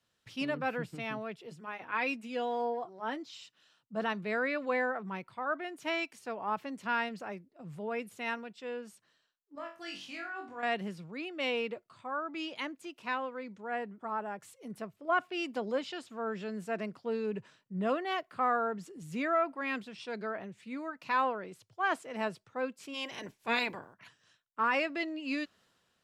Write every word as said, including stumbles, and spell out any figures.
Peanut butter sandwich is my ideal lunch, but I'm very aware of my carb intake, so oftentimes I avoid sandwiches. Luckily, Hero Bread has remade carby, empty-calorie bread products into fluffy, delicious versions that include no net carbs, zero grams of sugar, and fewer calories. Plus, it has protein and fiber. I have been using